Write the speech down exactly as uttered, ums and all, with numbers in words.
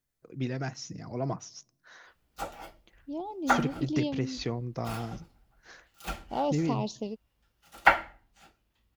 Bilemezsin ya, olamazsın. Yani ne Sürekli bileyim. depresyonda. Daha Ne bileyim. serseri